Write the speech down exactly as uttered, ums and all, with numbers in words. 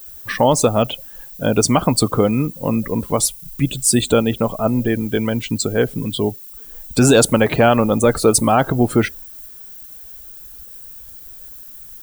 Chance hat, äh, das machen zu können und, und was bietet sich da nicht noch an, den, den Menschen zu helfen und so. Das ist erstmal der Kern und dann sagst du als Marke, wofür